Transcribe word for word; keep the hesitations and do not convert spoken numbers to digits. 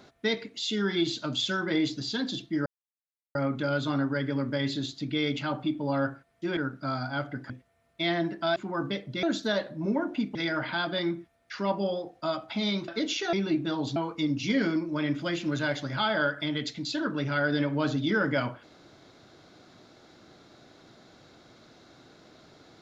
thick series of surveys the Census Bureau does on a regular basis to gauge how people are doing uh, after COVID. And uh, for data that more people they are having trouble uh, paying. It showed daily bills in June when inflation was actually higher, and it's considerably higher than it was a year ago.